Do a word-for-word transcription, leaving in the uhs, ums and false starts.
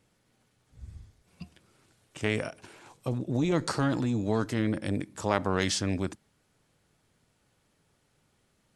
Okay, uh, we are currently working in collaboration with